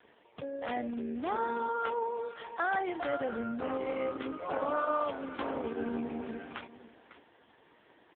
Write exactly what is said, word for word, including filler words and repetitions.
And now I am better than this. Oh,